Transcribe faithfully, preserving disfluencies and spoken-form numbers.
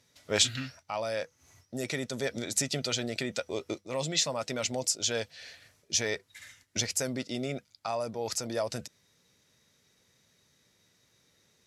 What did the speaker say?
Vieš, mm-hmm. ale niekedy to, cítim to, že niekedy ta, rozmýšľam a tým až moc, že, že, že chcem byť iný, alebo chcem byť autentický.